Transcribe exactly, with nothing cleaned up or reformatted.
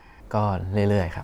ก็เรื่อยๆครับ